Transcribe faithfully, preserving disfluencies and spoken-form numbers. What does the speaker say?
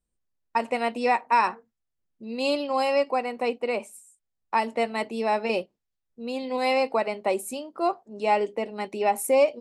Alternativa A, mil novecientos cuarenta y tres. Alternativa B, mil novecientos cuarenta y cinco. Y alternativa C,